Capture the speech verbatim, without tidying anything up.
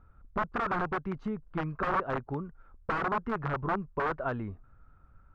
पुत्र गणपतीची किंकाळी ऐकून पार्वती घाबरून पळत आली.